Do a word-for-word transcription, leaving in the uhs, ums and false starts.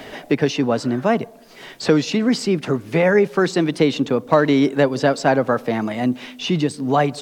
because she wasn't invited. So she received her very first invitation to a party that was outside of our family, and she just lights